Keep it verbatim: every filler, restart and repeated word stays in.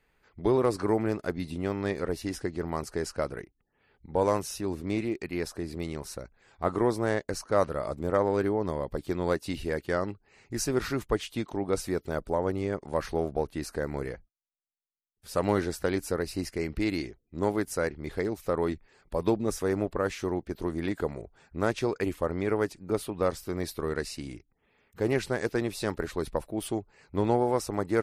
был разгромлен объединенной российско-германской эскадрой. Баланс сил в мире резко изменился, а грозная эскадра адмирала Ларионова покинула Тихий океан и, совершив почти кругосветное плавание, вошло в Балтийское море. В самой же столице Российской империи новый царь Михаил второй, подобно своему пращуру Петру Великому, начал реформировать государственный строй России. Конечно, это не всем пришлось по вкусу, но нового самодержца